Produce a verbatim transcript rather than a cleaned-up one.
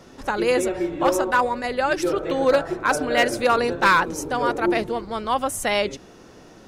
Fortaleza possa dar uma melhor estrutura às mulheres violentadas. Então, através de uma nova sede,